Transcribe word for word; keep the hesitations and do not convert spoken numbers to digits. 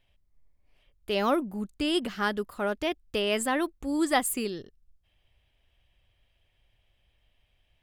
তেওঁৰ গোটেই ঘাঁডোখৰতে তেজ আৰু পূঁজ আছিল।